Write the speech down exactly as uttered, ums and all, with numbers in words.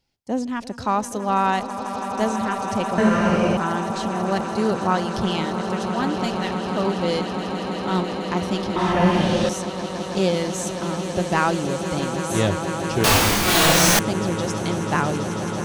Doesn't have to cost a lot. Doesn't have to take a long time. But you know what? Do it while you can. If there's one thing that COVID, um, I think, shows is um, the value of things. Yeah, true. Things are just invaluable.